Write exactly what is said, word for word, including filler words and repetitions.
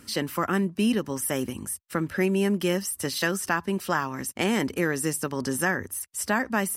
for unbeatable savings. From premium gifts to show-stopping flowers and irresistible desserts, start by